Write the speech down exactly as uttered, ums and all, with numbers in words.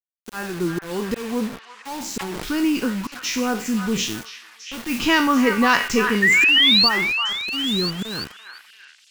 side of the road there were also plenty of good shrubs and bushes, but the camel had not taken a single bite of any of them.